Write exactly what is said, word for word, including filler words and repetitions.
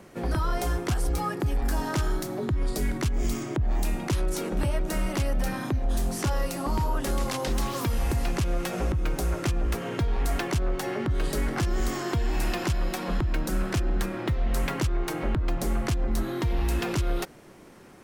Но я по спутникам тебе передам свою любовь.